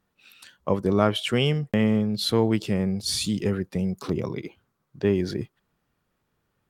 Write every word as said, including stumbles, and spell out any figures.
of the live stream, and so we can see everything clearly. Daisy.